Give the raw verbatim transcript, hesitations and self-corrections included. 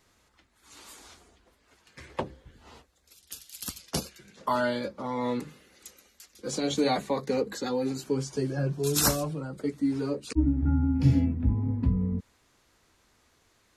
Alright, um, essentially I fucked up because I wasn't supposed to take the headphones off when I picked these up.